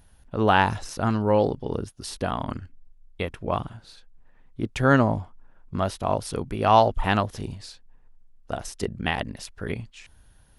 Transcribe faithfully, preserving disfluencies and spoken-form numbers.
Alas, unrollable as the stone, it was. Eternal must also be all penalties. Thus did madness preach.